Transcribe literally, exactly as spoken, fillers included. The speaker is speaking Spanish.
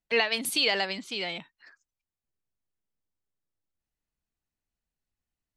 La vencida, la vencida ya.